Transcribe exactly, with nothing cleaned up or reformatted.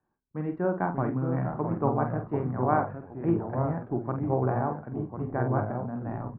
เมเนเจอร์การปล่อยมือเขามีตัววัดชัดเจนไงว่าไอ้อันนี้ถูกคอนโทรลแล้วอันนี้มีการวัดแบบนั้นแล้ว